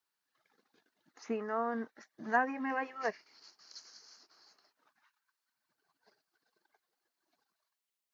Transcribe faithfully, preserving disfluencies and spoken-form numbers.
Si no, n- nadie me va a ayudar.